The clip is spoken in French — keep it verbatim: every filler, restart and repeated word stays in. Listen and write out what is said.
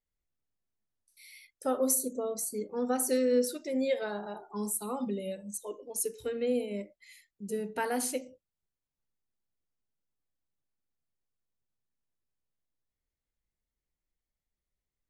Toi aussi, toi aussi. On va se soutenir euh, ensemble et on se, on se promet de pas lâcher.